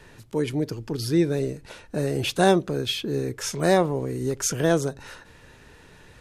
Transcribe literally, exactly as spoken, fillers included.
depois muito reproduzida em, em estampas que se levam e a que se reza.